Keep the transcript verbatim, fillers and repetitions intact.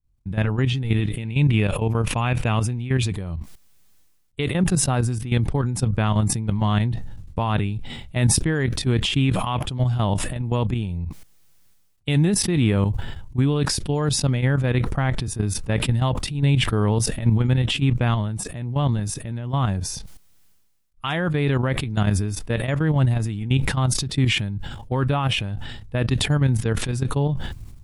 that originated in India over five thousand years ago. It emphasizes the importance of balancing the mind, body, and spirit to achieve optimal health and well-being. In this video, we will explore some Ayurvedic practices that can help teenage girls and women achieve balance and wellness in their lives. Ayurveda recognizes that everyone has a unique constitution, or dasha, that determines their physical,